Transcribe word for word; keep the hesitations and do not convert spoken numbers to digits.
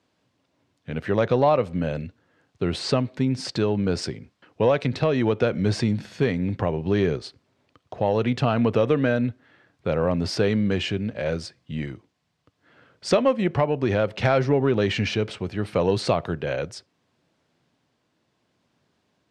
And if you're like a lot of men, there's something still missing. Well, I can tell you what that missing thing probably is. Quality time with other men that are on the same mission as you. Some of you probably have casual relationships with your fellow soccer dads.